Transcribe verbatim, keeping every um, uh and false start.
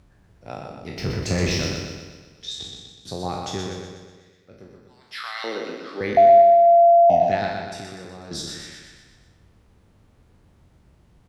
uh, interpretation. Just, there's a lot to it. But the trial that he created, that materialized